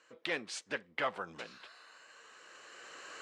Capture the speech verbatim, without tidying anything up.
against the government.